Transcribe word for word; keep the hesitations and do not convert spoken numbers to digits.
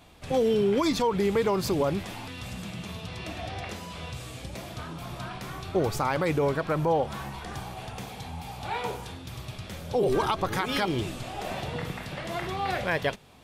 โอ้ยโชคดีไม่โดนสวนโอ้ซ้ายไม่โดนครับแรมโบ้โอ้อัปเปอร์คัตครับน่าจะ